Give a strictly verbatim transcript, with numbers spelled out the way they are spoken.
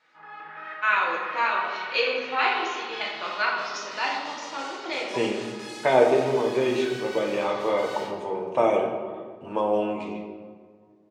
e tal, ele vai conseguir retornar para a sociedade e conquistar um emprego. Sim. Cara, teve uma vez que eu trabalhava como voluntário numa O N G.